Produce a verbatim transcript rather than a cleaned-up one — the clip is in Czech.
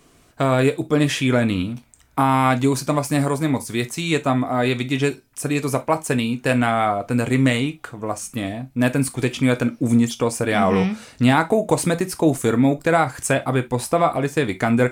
je úplně šílený a dějou se tam vlastně hrozně moc věcí, je tam, je vidět, že celý je to zaplacený, ten, ten remake vlastně, ne ten skutečný, ale ten uvnitř toho seriálu, mm-hmm. nějakou kosmetickou firmou, která chce, aby postava Alicia Vikander